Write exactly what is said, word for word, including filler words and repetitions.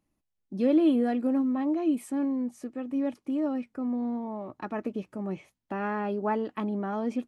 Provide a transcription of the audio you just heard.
Yo he leído algunos mangas y son súper divertidos. Es como, aparte que es como está igual animado de cierta